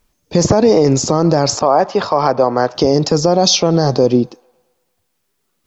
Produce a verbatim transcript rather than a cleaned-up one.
پسر انسان در ساعتی خواهد آمد که انتظارش را ندارید.